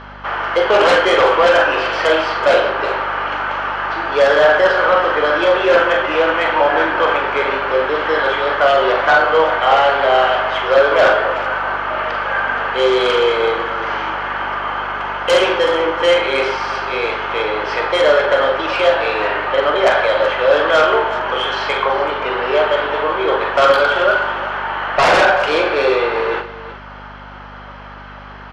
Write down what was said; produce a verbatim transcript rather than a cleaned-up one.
Esto es reitero, fue a las dieciséis veinte. Y adelanté hace rato que era día viernes, viernes, momentos en que el intendente de la ciudad estaba viajando a la ciudad de Merlo. Eh, el intendente es, este, se entera de esta noticia en pleno viaje a la ciudad de Merlo, entonces se comunica inmediatamente conmigo que estaba en la ciudad para que... Eh,